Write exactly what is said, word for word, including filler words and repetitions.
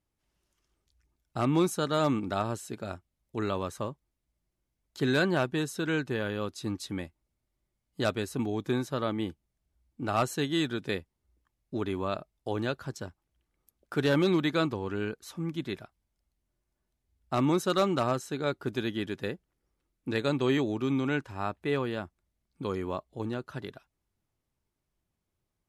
암몬 사람 나하스가 올라와서 길앗 야베스를 대하여 진침해 야베스 모든 사람이 나하스에게 이르되 우리와 언약하자. 그리하면 우리가 너를 섬기리라. 암몬 사람 나하스가 그들에게 이르되 내가 너희 오른 눈을 다 빼어야 너희와 언약하리라.